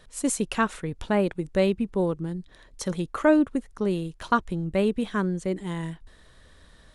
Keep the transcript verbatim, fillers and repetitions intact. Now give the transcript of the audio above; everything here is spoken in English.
Sissy Caffrey played with baby Boardman till he crowed with glee, clapping baby hands in air.